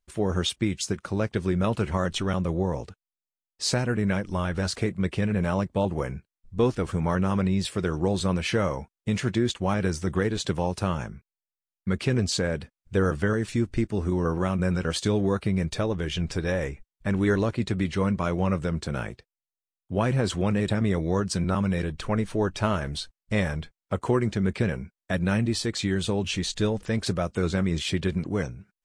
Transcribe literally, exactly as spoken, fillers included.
for her speech that collectively melted hearts around the world. Saturday Night Live's Kate McKinnon and Alec Baldwin, both of whom are nominees for their roles on the show, introduced Wyatt as the greatest of all time. McKinnon said, "There are very few people who were around then that are still working in television today, and we are lucky to be joined by one of them tonight." Wyatt has won eight Emmy Awards and nominated twenty-four times, and, according to McKinnon, at ninety-six years old she still thinks about those Emmys she didn't win.